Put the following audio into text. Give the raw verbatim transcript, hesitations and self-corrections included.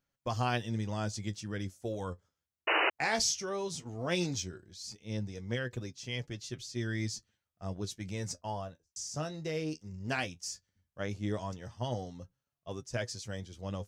behind enemy lines to get you ready for Astros Rangers in the American League Championship Series, uh, which begins on Sunday night right here on your home of the Texas Rangers, one oh